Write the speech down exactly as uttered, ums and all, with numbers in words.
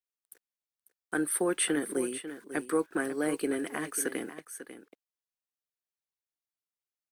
Unfortunately, Unfortunately I broke my leg in an accident. accident.